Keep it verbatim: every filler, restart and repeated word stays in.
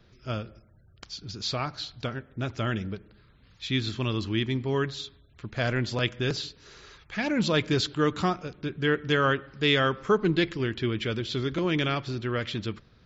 uh, is it socks? Darn, not darning, but she uses one of those weaving boards for patterns like this. Patterns like this grow. Con- there, there are they are perpendicular to each other, so they're going in opposite directions of